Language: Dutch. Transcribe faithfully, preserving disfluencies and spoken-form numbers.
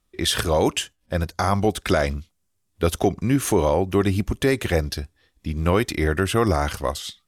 is groot en het aanbod klein. Dat komt nu vooral door de hypotheekrente, die nooit eerder zo laag was.